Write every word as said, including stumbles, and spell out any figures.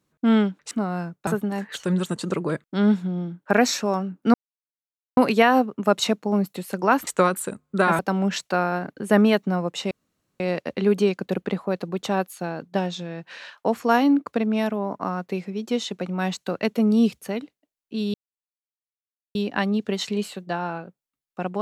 М, смешно Да, осознать. что им нужно чё-то другое. Мгм. Хорошо. Ну, ну, я вообще полностью согласна, Ситуация, да. потому что заметно вообще э, людей, которые приходят обучаться даже оффлайн, к примеру, а, ты их видишь и понимаешь, что это не их цель, и и они пришли сюда поработать